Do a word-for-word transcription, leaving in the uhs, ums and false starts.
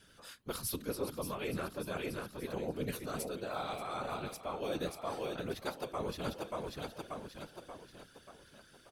בחסות כזאת במרינה, אתה יודע, פתאום הוא בנכנס, אתה יודע, הרצפה רועדת, אני לא אשכח את הפעם השנה, את הפעם השנה, את הפעם השנה, את הפעם השנה.